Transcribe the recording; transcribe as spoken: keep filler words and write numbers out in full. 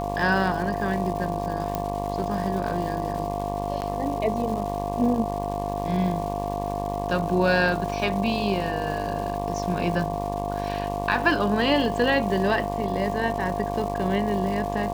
اه انا كمان جدا بصراحة. صوتها حلو قوي قوي قوي. أغاني قديمة. مم. امم طب وبتحبي آه، اسمه ايه ده؟ عارفة الأغنية اللي طلعت دلوقتي اللي هي طلعت على تيك توك كمان اللي هي بتاعت